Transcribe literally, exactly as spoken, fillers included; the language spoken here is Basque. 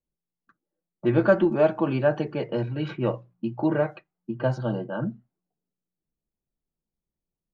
Debekatu beharko lirateke erlijio ikurrak ikasgeletan?